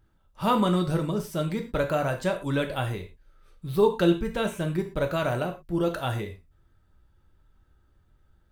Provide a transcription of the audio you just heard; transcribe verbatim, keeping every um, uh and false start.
हा मनोधर्म संगीत प्रकाराच्या उलट आहे, जो कल्पिता संगीत प्रकाराला पूरक आहे.